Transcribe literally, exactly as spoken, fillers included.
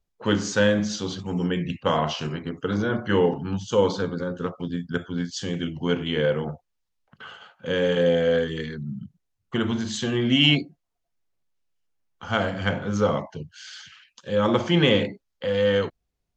quel senso, secondo me, di pace, perché per esempio, non so se è presente la posi- le posizioni del guerriero, eh, quelle posizioni lì, eh, eh, esatto. E alla fine è